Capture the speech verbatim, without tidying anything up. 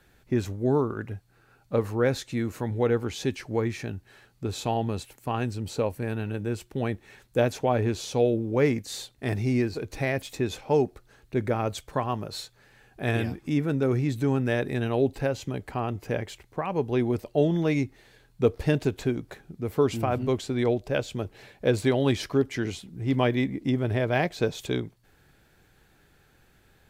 his word of rescue from whatever situation the psalmist finds himself in. And at this point, that's why his soul waits, and he has attached his hope to God's promise. And yeah. even though he's doing that in an Old Testament context, probably with only the Pentateuch, the first five mm-hmm. books of the Old Testament, as the only scriptures he might e- even have access to,